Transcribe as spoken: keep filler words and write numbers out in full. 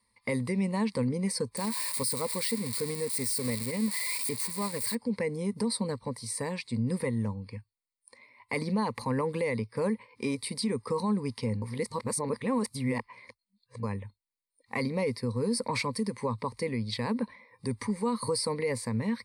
Elle déménage dans le Minnesota pour se rapprocher d'une communauté somalienne et pouvoir être accompagnée dans son apprentissage d'une nouvelle langue. Halima apprend l'anglais à l'école et étudie le Coran le week-end. Halima est heureuse, enchantée de pouvoir porter le hijab, de pouvoir ressembler à sa mère